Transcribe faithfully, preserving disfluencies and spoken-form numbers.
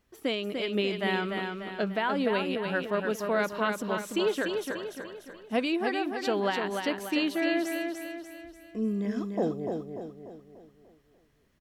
thing it made them evaluate her for was for a possible seizure. Have you heard of gelastic seizures? No.